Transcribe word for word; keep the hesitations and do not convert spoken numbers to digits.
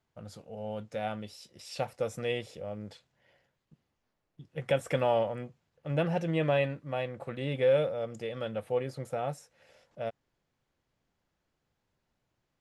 Man ist so: „Oh damn, ich ich schaffe das nicht“ und ganz genau. Und und dann hatte mir mein mein Kollege, ähm, der immer in der Vorlesung saß